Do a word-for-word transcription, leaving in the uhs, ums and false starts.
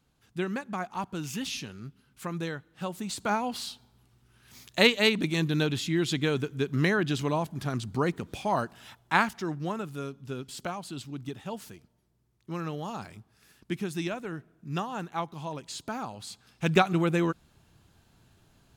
They're met by opposition from their healthy spouse. A A began to notice years ago that, that marriages would oftentimes break apart after one of the, the spouses would get healthy. You want to know why? Because the other non-alcoholic spouse had gotten to where they were